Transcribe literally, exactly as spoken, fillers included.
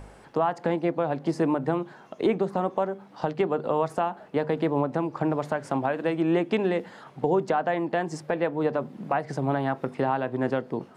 तो आज कहीं कहीं पर हल्की से मध्यम, एक दो स्थानों पर हल्की वर्षा या कहीं कहीं पर मध्यम खंड वर्षा की संभावित रहेगी, लेकिन ले बहुत ज़्यादा इंटेंस स्पेल या बहुत ज़्यादा बारिश की संभावना यहाँ पर फिलहाल अभी नज़र तो